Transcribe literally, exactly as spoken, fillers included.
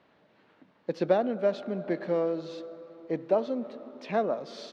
It's a bad investment because it doesn't tell us